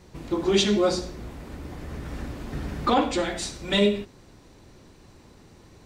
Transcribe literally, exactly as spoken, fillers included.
Conclusion was, contracts make